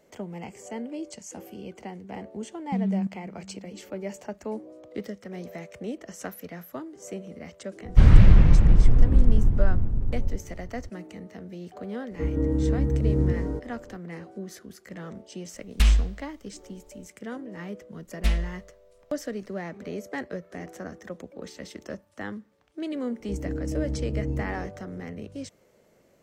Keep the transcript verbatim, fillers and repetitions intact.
Trómeleg szendvics a Szafi étrendben uzsonnára, de akár vacsira is fogyasztható. Ütöttem egy veknit a Szafi Reform szénhidrát csökkentő és B-vitaminlisztből. Kettő szeretet megkentem vékonyan light sajtkrémmel, raktam rá húsz-húsz gramm zsírszegény sonkát és tíz-tíz gramm light mozzarellát. Hosszorító részben öt perc alatt robogósra sütöttem. Minimum tíz deka zöldséget tálaltam mellé, és